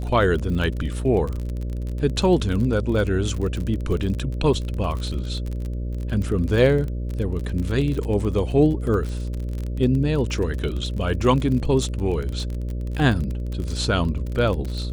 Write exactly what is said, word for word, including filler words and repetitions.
acquired the night before, had told him that letters were to be put into post boxes, and from there they were conveyed over the whole earth in mail troikas by drunken postboys and to the sound of bells.